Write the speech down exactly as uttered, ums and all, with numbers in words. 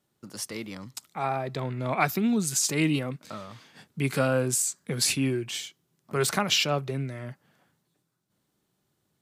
The stadium? I don't know. I think it was the stadium oh. because it was huge, but it was kind of shoved in there.